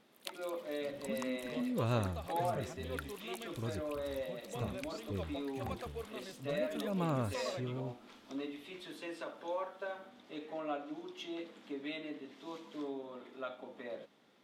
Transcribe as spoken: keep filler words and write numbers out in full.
E poiはですね、プロジェクトスタートして、どれかがまあ使用un edificio senza porta e con la luce che viene di tutta la coperta.